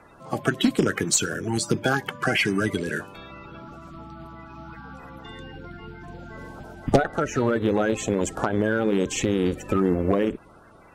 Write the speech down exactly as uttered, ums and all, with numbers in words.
Of particular concern was the back pressure regulator. Back pressure regulation was primarily achieved through weight